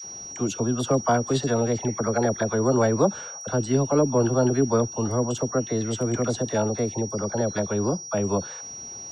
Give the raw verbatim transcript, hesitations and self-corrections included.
চৌবিছ বছৰ পাৰ কৰিছে তেওঁলোকে এইখিনি পদৰ কাৰণে এপ্লাই কৰিব নোৱাৰিব অৰ্থাৎ যিসকলৰ বন্ধু বান্ধৱী বয়স পোন্ধৰ বছৰ পৰা তেইছ বছৰ ভিতৰত আছে তেওঁলোকে এইখিনি পদৰ কাৰণে এপ্লাই কৰিব পাৰিব